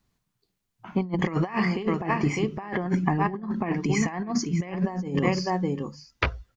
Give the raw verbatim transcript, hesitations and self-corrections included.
En el rodaje participaron algunos partisanos verdaderos.